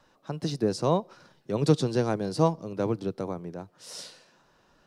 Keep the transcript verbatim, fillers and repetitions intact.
한 뜻이 돼서 영적 전쟁하면서 응답을 드렸다고 합니다.